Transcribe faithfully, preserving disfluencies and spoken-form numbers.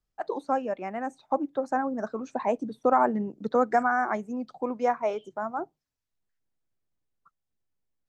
وقت قصير. يعني انا صحابي بتوع ثانوي ما دخلوش في حياتي بالسرعه اللي بتوع الجامعه عايزين يدخلوا بيها حياتي، فاهمه؟